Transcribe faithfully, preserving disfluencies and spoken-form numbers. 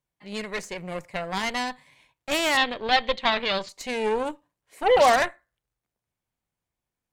the University of North Carolina and led the Tar Heels to four